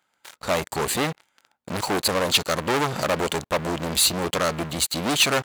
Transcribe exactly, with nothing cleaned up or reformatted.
High Coffee находится в Ранчо Кордова, работает по будням с семи утра до десяти вечера.